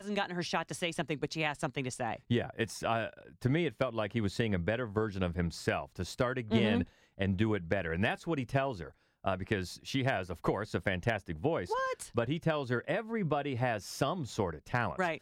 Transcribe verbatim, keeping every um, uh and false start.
hasn't gotten her shot to say something, but she has something to say. Yeah, it's uh, to me, it felt like he was seeing a better version of himself to start again mm-hmm. and do it better. And that's what he tells her. Uh, because she has, of course, a fantastic voice. What? But he tells her everybody has some sort of talent. Right.